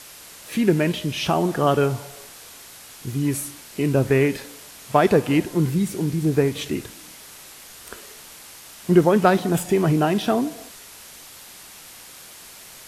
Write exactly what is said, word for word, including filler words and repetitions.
Viele Menschen schauen gerade, wie es in der Welt weitergeht und wie es um diese Welt steht. Und wir wollen gleich in das Thema hineinschauen.